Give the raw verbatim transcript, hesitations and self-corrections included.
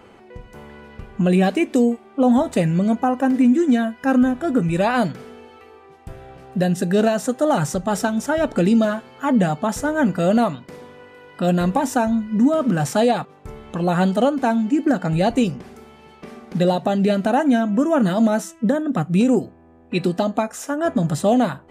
Melihat itu, Long Hao Chen mengepalkan tinjunya karena kegembiraan. Dan segera setelah sepasang sayap kelima, ada pasangan keenam. Keenam pasang dua belas sayap, perlahan terentang di belakang Yating. Delapan diantaranya berwarna emas dan empat biru. Itu tampak sangat mempesona.